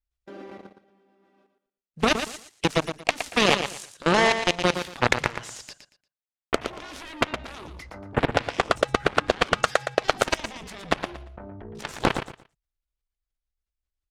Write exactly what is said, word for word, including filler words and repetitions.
This is an Express Learn English podcast.